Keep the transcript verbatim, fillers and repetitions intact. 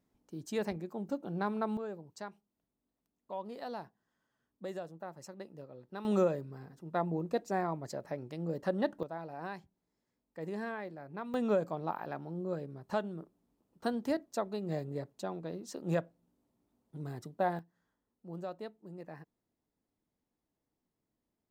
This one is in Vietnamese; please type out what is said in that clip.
thì chia thành cái công thức là năm, năm mươi và một trăm. Có nghĩa là bây giờ chúng ta phải xác định được là năm người mà chúng ta muốn kết giao mà trở thành cái người thân nhất của ta là ai. Cái thứ hai là năm mươi người còn lại là một người mà thân thân thiết trong cái nghề nghiệp, trong cái sự nghiệp mà chúng ta muốn giao tiếp với người ta.